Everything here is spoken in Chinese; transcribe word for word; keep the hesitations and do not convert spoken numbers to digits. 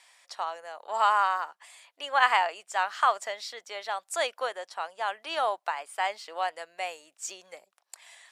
床呢，哇！另外还有一张号称世界上最贵的床要六百三十万的美金呢。